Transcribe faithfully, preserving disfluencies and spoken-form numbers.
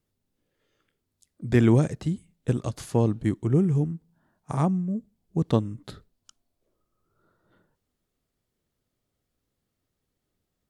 دلوقتي الأطفال بيقولوا لهم عمو وطنط.